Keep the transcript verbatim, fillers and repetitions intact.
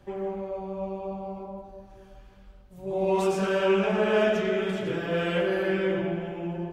Vos elegit Deum,